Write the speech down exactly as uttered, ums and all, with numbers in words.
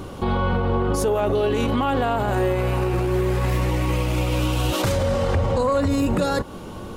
So I go live my life. Only God